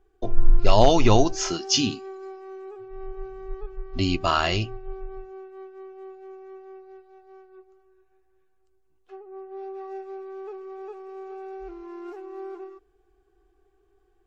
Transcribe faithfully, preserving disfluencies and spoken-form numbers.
遥有此寄。李白。